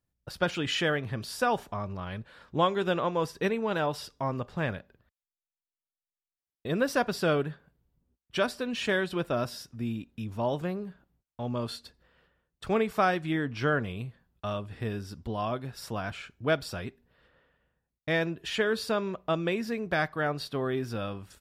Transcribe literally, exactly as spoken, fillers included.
especially sharing himself online, longer than almost anyone else on the planet. In this episode, Justin shares with us the evolving, almost twenty-five-year journey of his blog slash website, and shares some amazing background stories of